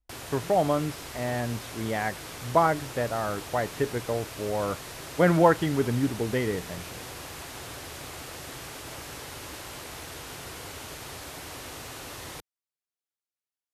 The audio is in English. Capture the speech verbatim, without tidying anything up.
performance and React bugs that are quite typical for when working with immutable data, essentially.